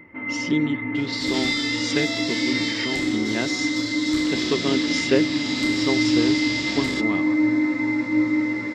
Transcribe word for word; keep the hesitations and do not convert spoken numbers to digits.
six mille deux cent sept rue Jean Ignace, quatre-vingt-dix-sept cent seize Pointe-Noire.